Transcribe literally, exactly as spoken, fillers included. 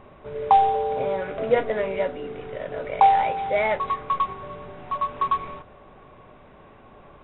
And you have to know your W B good. Okay, I accept.